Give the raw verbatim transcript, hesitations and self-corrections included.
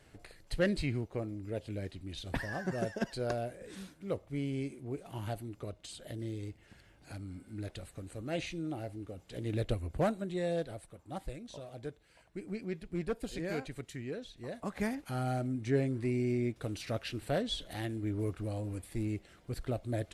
twenty who congratulated me so far, but uh, look, we, we I haven't got any um, letter of confirmation. I haven't got any letter of appointment yet. I've got nothing. So I did. We we we, we did the security yeah. for two years. Yeah. Okay. Um, during the construction phase, and we worked well with the with Club Med